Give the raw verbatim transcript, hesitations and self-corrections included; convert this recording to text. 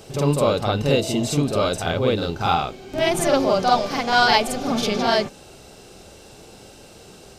中组的团体亲手做的彩绘能卡。因为这个活动，看到来自不同学校的